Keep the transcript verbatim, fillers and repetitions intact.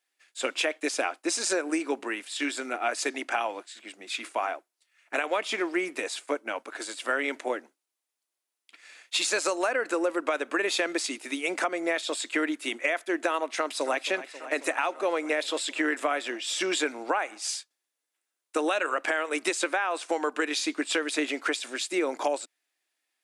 So check this out. This is a legal brief Susan uh, Sidney Powell, excuse me, she filed. And I want you to read this footnote because it's very important. She says a letter delivered by the British Embassy to the incoming national security team after Donald Trump's election and to outgoing National Security Advisor Susan Rice. The letter apparently disavows former British Secret Service agent Christopher Steele and calls